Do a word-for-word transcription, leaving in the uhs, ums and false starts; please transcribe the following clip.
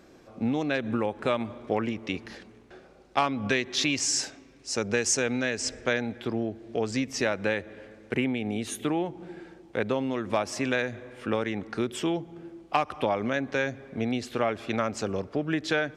Nu ne blocăm politic. Am decis să desemnez pentru poziția de prim-ministru pe domnul Vasile Florin Câțu, actualmente ministru al Finanțelor Publice.